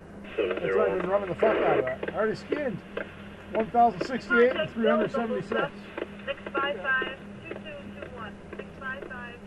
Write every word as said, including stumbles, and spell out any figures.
That's why I've been running the fuck out of that. I already skinned one thousand sixty-eight and three hundred seventy-six. six five five, two two two one. six five five.